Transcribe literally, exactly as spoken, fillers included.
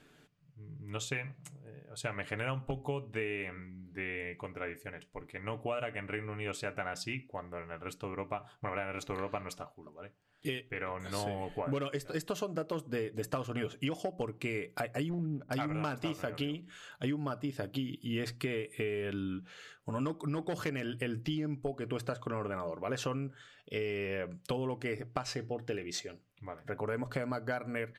no sé, eh, o sea, me genera un poco de, de contradicciones, porque no cuadra que en Reino Unido sea tan así cuando en el resto de Europa, bueno, en el resto de Europa no está Hulu, ¿vale? Eh, Pero no sí. cuadra. Bueno, esto, estos son datos de, de Estados Unidos. Y ojo, porque hay, hay un, hay ah, un matiz aquí, hay un matiz aquí, y es que el, bueno, no, no cogen el, el tiempo que tú estás con el ordenador, ¿vale? Son eh, todo lo que pase por televisión. Vale. Recordemos que además Garner